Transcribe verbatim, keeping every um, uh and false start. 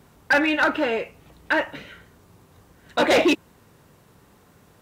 I mean, okay. I, okay, he